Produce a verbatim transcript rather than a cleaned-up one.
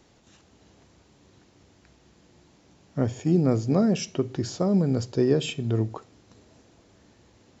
афина знаешь что ты самый настоящий друг